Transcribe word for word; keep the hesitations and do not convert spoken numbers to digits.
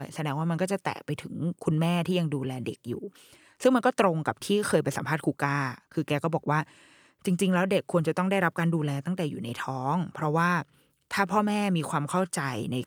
แสดงว่ามันก็จะแตะไปถึงคุณแม่ที่ยังดูแลเด็กอยู่ซึ่งมันก็ตรงกับที่เคยไปสัมภาษณ์ครูก้าคือแกก็บอกว่าจริงๆแล้วเด็กควรจะต้องได้รับการดูแลตั้งแต่อยู่ในท้องเพราะว่าถ้าพ่อแม่มีความเข้าใจใน